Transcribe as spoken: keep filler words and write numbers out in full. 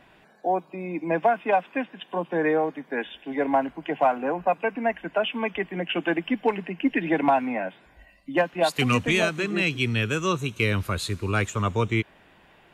ότι με βάση αυτές τις προτεραιότητες του γερμανικού κεφαλαίου θα πρέπει να εξετάσουμε και την εξωτερική πολιτική της Γερμανίας. Γιατί στην οποία δεν έγινε, δεν δόθηκε έμφαση, τουλάχιστον από ό,τι